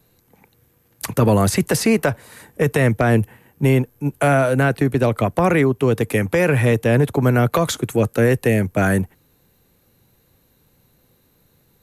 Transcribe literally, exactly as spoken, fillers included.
tavallaan sitten siitä eteenpäin, niin ää, nämä tyypit alkaa pariutua ja tekee perheitä. Ja nyt kun mennään kaksikymmentä vuotta eteenpäin,